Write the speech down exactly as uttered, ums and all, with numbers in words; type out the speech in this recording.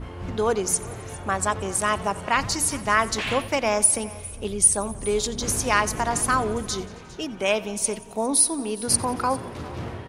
Mas apesar da praticidade que oferecem, eles são prejudiciais para a saúde e devem ser consumidos com cautela.